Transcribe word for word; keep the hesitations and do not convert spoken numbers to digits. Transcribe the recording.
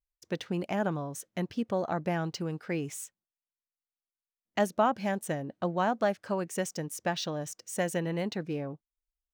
between animals and people are bound to increase. As Bob Hansen, a wildlife coexistence specialist, says in an interview,